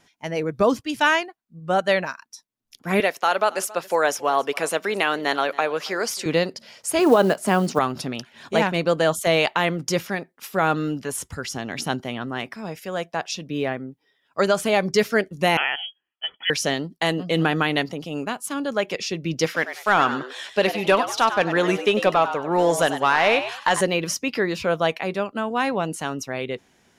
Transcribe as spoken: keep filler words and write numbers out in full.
and they would both be fine, but they're not. Right. I've thought about this before as well, because every now and then I, I will hear a student say one that sounds wrong to me. Like yeah. maybe they'll say, I'm different from this person or something. I'm like, oh, I feel like that should be I'm, or they'll say I'm different than person. And mm-hmm. in my mind, I'm thinking that sounded like it should be different, different from. from. But if you don't stop and really think about the rules and why, as a native speaker, you're sort of like, I don't know why one sounds right. It